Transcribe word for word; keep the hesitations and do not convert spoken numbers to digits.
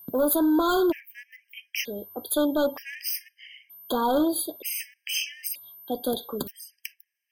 It was a minor victory obtained by Gaius Paterculus.